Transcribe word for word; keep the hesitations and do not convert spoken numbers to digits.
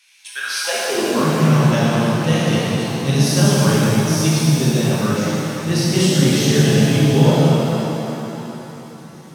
It's been a staple of Working Alabama for decades and is celebrating its sixty-fifth anniversary. This history is shared in a few words.